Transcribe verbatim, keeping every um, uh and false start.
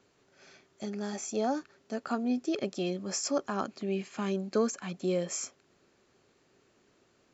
and last year the community again was sold out to refine those ideas